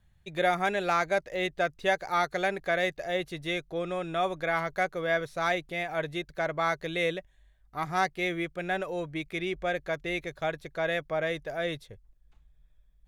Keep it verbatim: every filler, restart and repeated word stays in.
अधिग्रहण लागत एहि तथ्यक आकलन करैत अछि जे कोनो नव ग्राहकक व्यवसायकेँ अर्जित करबाक लेल अहाँकेँ विपणन ओ बिक्री पर कतेक खर्च करय पड़ैत अछि।